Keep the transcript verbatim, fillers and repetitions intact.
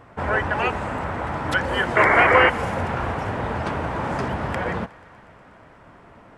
Brake him up. Let's see yourself that way.